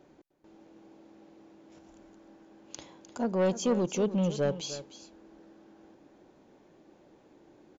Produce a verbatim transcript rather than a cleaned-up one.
как войти в учетную запись